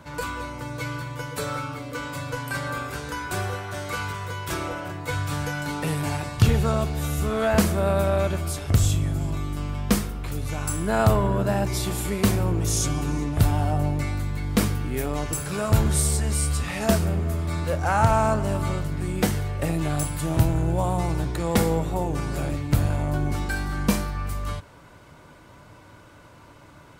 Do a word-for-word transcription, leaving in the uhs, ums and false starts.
And I'd give up forever to touch you, 'cause I know that you feel me somehow. You're the closest to heaven that I'll ever be, and I don't wanna go home right now.